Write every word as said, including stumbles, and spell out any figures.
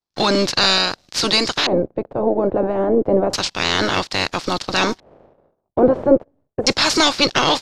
Und äh, zu den dreien, Victor Hugo und Laverne, den Wasserspeiern auf, der, auf Notre Dame. Und es sind, sie passen auf ihn auf